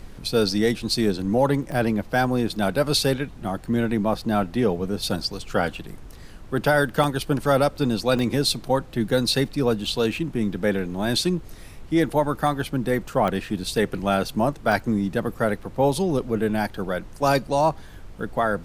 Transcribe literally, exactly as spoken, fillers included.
It says the agency is in mourning, adding a family is now devastated and our community must now deal with this senseless tragedy. Retired Congressman Fred Upton is lending his support to gun safety legislation being debated in Lansing. He and former Congressman Dave Trott issued a statement last month backing the Democratic proposal that would enact a red flag law, require